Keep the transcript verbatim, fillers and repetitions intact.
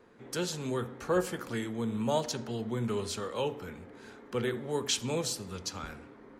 It doesn't work perfectly when multiple windows are open, but it works most of the time.